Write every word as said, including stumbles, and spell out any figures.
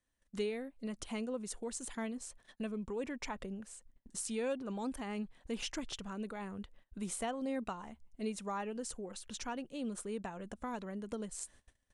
There, in a tangle of his horse's harness and of embroidered trappings, the Sieur de la Montaigne lay stretched upon the ground, with his saddle near by, and his riderless horse was trotting aimlessly about at the farther end of the lists.